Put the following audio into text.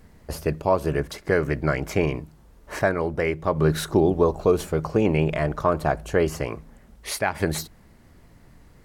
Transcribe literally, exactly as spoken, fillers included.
tested positive to COVID nineteen. Fennell Bay Public School will close for cleaning and contact tracing. Staff and